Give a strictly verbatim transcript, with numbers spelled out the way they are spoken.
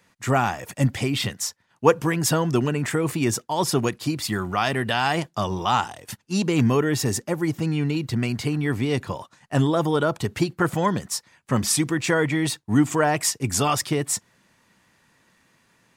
drive, and patience. What brings home the winning trophy is also what keeps your ride or die alive. eBay Motors has everything you need to maintain your vehicle and level it up to peak performance, from superchargers, roof racks, exhaust kits.